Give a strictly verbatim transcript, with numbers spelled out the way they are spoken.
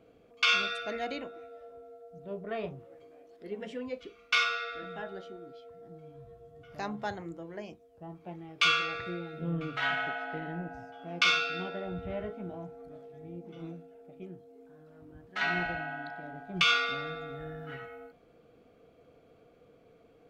Calhariro. Doble. Rima siunya cu. Parla siunya. Campanam doble. Campana doble. Hmm. Kayak madara un cera sih mau. Ini tu kakin. Madara un cera sih.